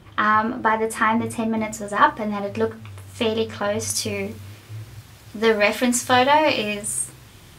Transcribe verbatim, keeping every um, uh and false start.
Um, by the time the ten minutes was up and that it looked fairly close to the reference photo is